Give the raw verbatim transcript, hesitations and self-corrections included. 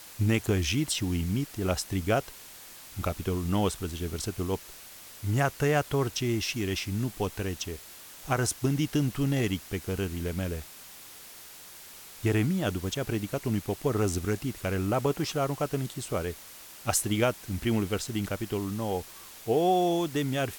Necăjit și uimit, el a strigat, în capitolul nouăsprezece, versetul opt, mi-a tăiat orice ieșire și nu pot trece, a răspândit întuneric pe cărările mele. Ieremia, după ce a predicat unui popor răzvrătit, care l-a bătut și l-a aruncat în închisoare, a strigat în primul verset din capitolul nouă, o, de mi-ar